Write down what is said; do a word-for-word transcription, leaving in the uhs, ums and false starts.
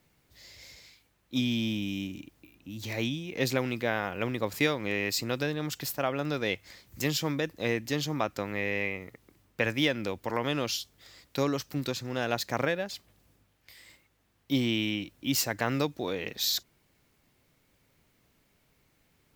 Y, y ahí es la única, la única opción. Eh, si no, tendríamos que estar hablando de Jenson, Bet- eh, Jenson Button eh, perdiendo por lo menos todos los puntos en una de las carreras y, y sacando pues